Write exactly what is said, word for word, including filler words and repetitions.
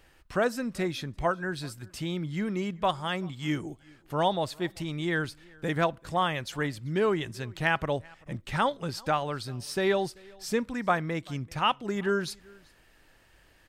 Presentation Partners is the team you need behind you. For almost fifteen years, they've helped clients raise millions in capital and countless dollars in sales simply by making top leaders